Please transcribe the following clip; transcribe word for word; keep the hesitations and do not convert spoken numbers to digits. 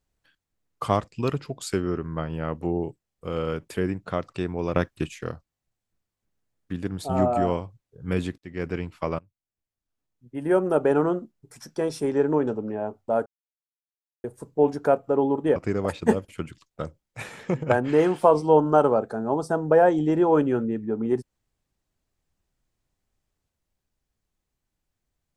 Kartları çok seviyorum ben ya. Bu e, trading card game olarak geçiyor. Bilir misin? Aa, Yu-Gi-Oh, Magic the Gathering falan. biliyorum da ben onun küçükken şeylerini oynadım ya. Daha futbolcu kartlar olurdu ya. Atıyla başladı abi çocukluktan. Bende en fazla onlar var kanka. Ama sen bayağı ileri oynuyorsun diye biliyorum. İleri